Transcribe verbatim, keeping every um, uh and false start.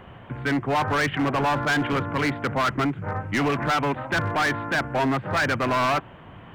In cooperation with the Los Angeles Police Department, you will travel step by step on the side of the law